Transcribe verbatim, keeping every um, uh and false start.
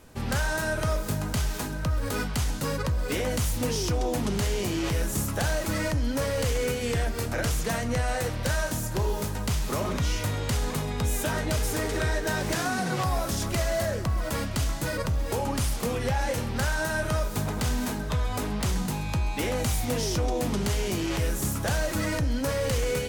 Народ, песни шумные, старинные, разгоняет тоску прочь. Санек, сыграй на гармошке, пусть гуляет народ. Песни шумные, старинные.